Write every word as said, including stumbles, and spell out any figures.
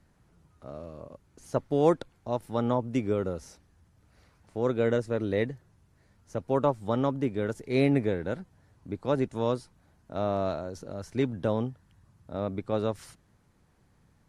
uh, support of one of the girders. Four girders were laid. Support of one of the girders, end girder, because it was uh, uh, slipped down uh, because of